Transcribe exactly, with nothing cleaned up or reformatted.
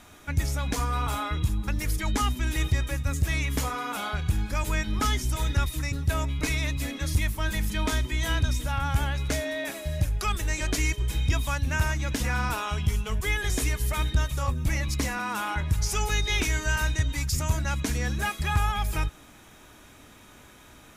And this a war. And if you want to live, you better stay far. Cause when my son a fling down plate, you know safe and lift your wife behind the stars. Yeah. Come in your Jeep, your van and your car. You know really safe from not up bridge car. So when you hear all the big sound a play, lock off, lock